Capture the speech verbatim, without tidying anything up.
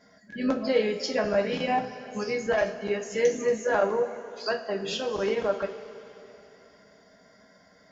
y'umubyeyi bikira mariya muri za diyosezi zabo, batabishoboye bagatumira